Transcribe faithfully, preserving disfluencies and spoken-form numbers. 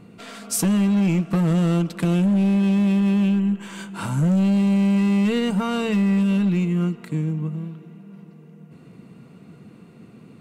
से लिपट कर हाय हाय अली अकबर।